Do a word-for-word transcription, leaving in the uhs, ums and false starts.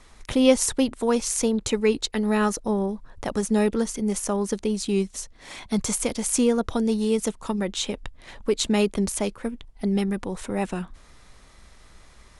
Clear's sweet voice seemed to reach and rouse all that was noblest in the souls of these youths, and to set a seal upon the years of comradeship which made them sacred and memorable forever.